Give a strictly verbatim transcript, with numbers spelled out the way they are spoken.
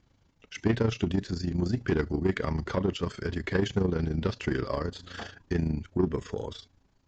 Später studierte sie Musikpädagogik am College of Educational and Industrial Arts in Wilberforce.